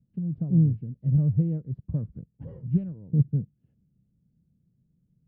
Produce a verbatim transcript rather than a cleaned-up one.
television, mm. and her hair is perfect, generally.